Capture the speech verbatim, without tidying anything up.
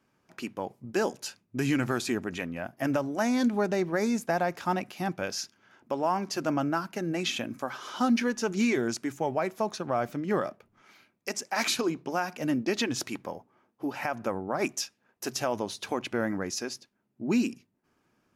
people built the University of Virginia, and the land where they raised that iconic campus belonged to the Monacan Nation for hundreds of years before white folks arrived from Europe. It's actually Black and indigenous people who have the right to tell those torch-bearing racists, we.